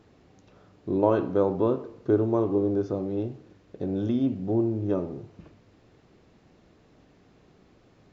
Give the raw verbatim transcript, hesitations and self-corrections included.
Lloyd Valberg Perumal Govindaswamy and Lee Boon Yang